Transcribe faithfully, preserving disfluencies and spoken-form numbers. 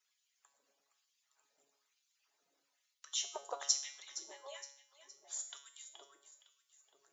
Почему, как тебе вредно? Нет, нет, нет, сто, не сто, не сто.